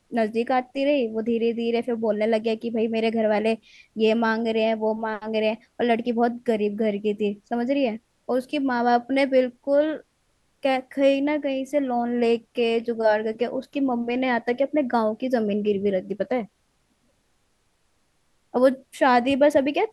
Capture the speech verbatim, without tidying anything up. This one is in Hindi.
नजदीक आती रही, वो धीरे धीरे फिर बोलने लग गया कि भाई मेरे घर वाले ये मांग रहे हैं, वो मांग रहे हैं। और लड़की बहुत गरीब घर की थी, समझ रही है। और उसके माँ बाप ने बिल्कुल कै- कहीं ना कहीं से लोन लेके जुगाड़ करके उसकी मम्मी ने आता कि अपने गांव की जमीन गिरवी रख दी, पता है। अब वो शादी बस अभी क्या